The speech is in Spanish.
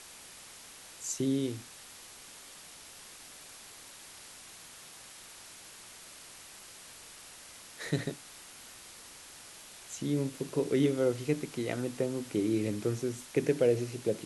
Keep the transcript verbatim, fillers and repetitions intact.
Sí, sí, un poco. Oye, pero fíjate que ya me tengo que ir. Entonces, ¿qué te parece si platicamos